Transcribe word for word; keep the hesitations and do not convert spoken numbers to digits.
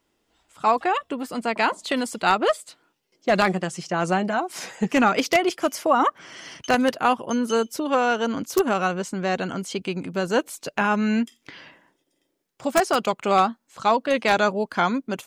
Frauke, du bist unser Gast. Schön, dass du da bist. Ja, danke, dass ich da sein darf. Genau, ich stelle dich kurz vor, damit auch unsere Zuhörerinnen und Zuhörer wissen, wer denn uns hier gegenüber sitzt. Ähm, Professor Doktor Frauke Gerda Rohkamp mit